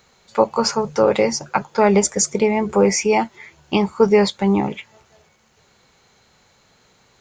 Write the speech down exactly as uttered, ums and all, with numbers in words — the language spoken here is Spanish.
Pocos autores actuales que escriben poesía en judeoespañol.